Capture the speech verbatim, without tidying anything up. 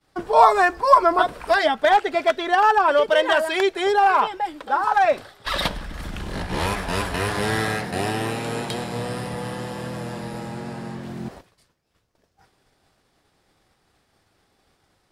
Empújame, empújame, mamá. Ay, espérate, que hay que tirarla. No prende así, tírala. Ven, ven. Dale.